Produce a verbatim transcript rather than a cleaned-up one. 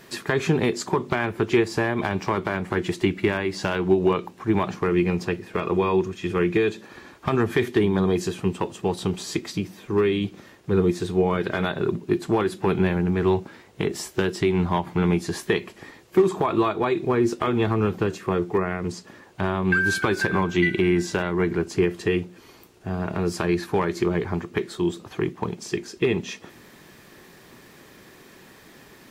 It's quad band for G S M and tri-band for H S D P A, so will work pretty much wherever you're going to take it throughout the world, which is very good. one hundred fifteen millimeters from top to bottom, sixty-three millimeters wide, and at its widest point there in the middle, it's thirteen and a half millimeters thick. Feels quite lightweight, weighs only one hundred thirty-five grams. Um, the display technology is uh, regular T F T, uh, and as I say, it's four eighty by eight hundred pixels, three point six inch.